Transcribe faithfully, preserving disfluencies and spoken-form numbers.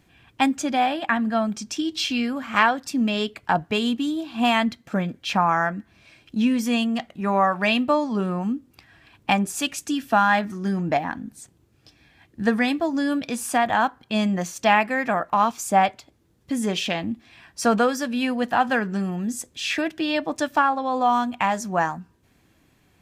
And today I'm going to teach you how to make a baby handprint charm using your Rainbow Loom and sixty-five loom bands. The Rainbow Loom is set up in the staggered or offset position, so those of you with other looms should be able to follow along as well.